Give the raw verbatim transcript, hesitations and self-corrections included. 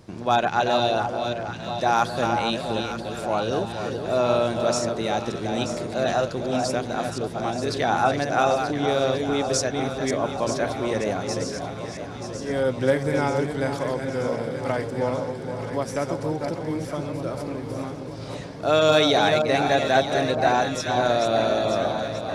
Waren alle dagen eigenlijk vol. Uh, het was een theater uniek, uh, elke woensdag de afgelopen maand. Dus ja, al met al goede, goede bezetting, goede opkomst en goede reacties. Je blijft de nadruk leggen op de Pride Wall. Was dat het hoogtepunt van de afgelopen maand? Uh, ja, ik denk dat dat inderdaad uh,